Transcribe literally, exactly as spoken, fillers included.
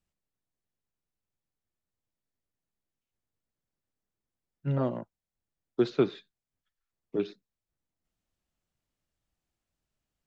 No, questo sì. Questo-